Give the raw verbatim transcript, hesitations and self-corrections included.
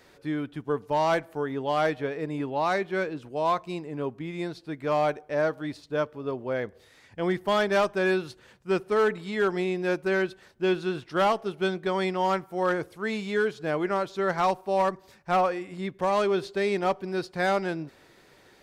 to, to provide for Elijah. And Elijah is walking in obedience to God every step of the way. And we find out that it is the third year, meaning that there's there's this drought that's been going on for three years now. We're not sure how far, how he probably was staying up in this town, and